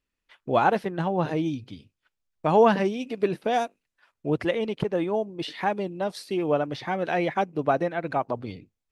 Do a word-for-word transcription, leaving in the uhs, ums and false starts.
وعارف ان هو هيجي، فهو هيجي بالفعل. وتلاقيني كده يوم مش حامل نفسي ولا مش حامل اي حد، وبعدين ارجع طبيعي.